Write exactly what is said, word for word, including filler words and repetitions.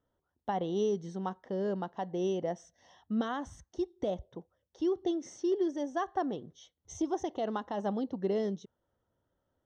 paredes, uma cama, cadeiras, mas que teto, que utensílios exatamente? Se você quer uma casa muito grande,